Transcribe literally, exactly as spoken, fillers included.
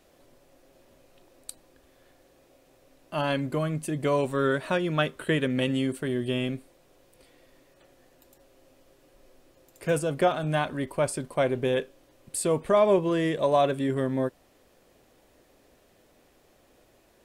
I'm going to go over how you might create a menu for your game, because I've gotten that requested quite a bit. So probably a lot of you who are more